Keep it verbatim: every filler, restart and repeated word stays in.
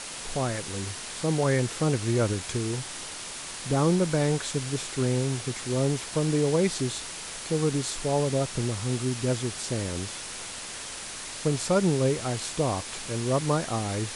quietly, some way in front of the other two, down the banks of the stream which runs from the oasis till it is swallowed up in the hungry desert sands, when suddenly I stopped and rubbed my eyes